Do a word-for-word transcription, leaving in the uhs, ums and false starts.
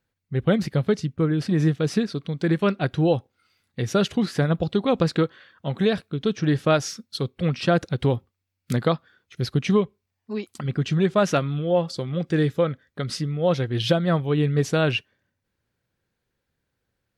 Mais le problème, c'est qu'en fait, ils peuvent aussi les effacer sur ton téléphone à toi. Et ça, je trouve que c'est n'importe quoi, parce que, en clair, que toi, tu l'effaces sur ton chat à toi. D'accord ? Tu fais ce que tu veux. Oui. Mais que tu me l'effaces à moi, sur mon téléphone, comme si moi, j'avais jamais envoyé le message.